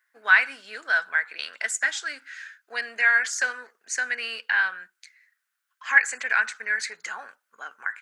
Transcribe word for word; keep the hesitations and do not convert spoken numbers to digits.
why do you love marketing, especially when there are so so many um, heart-centered entrepreneurs who don't love marketing?